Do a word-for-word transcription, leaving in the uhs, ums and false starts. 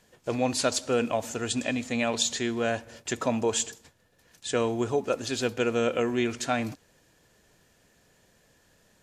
and once that's burnt off, there isn't anything else to uh, to combust. So we hope that this is a bit of a, a real time